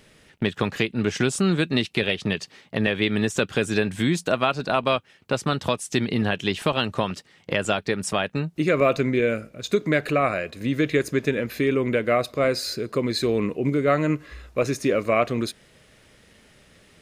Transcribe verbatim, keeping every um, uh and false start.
Mit konkreten Beschlüssen wird nicht gerechnet. N R W-Ministerpräsident Wüst erwartet aber, dass man trotzdem inhaltlich vorankommt. Er sagte im Zweiten: Ich erwarte mir ein Stück mehr Klarheit. Wie wird jetzt mit den Empfehlungen der Gaspreiskommission umgegangen? Was ist die Erwartung des